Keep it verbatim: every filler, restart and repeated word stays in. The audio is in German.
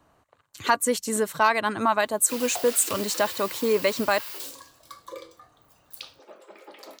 hat sich diese Frage dann immer weiter zugespitzt und ich dachte, okay, welchen Beitrag